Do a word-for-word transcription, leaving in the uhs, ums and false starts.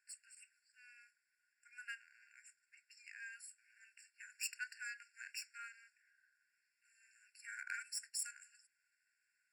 Flussbesuche, wenn man dann auf Waikiki ist und ja, am Strand halt nochmal entspannen. Und ja, abends gibt es dann auch noch